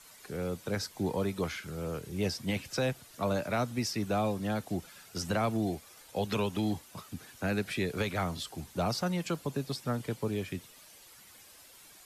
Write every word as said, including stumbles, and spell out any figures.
tresku Origoš jesť nechce, ale rád by si dal nejakú zdravú odrodu, najlepšie vegánsku. Dá sa niečo po tejto stránke poriešiť?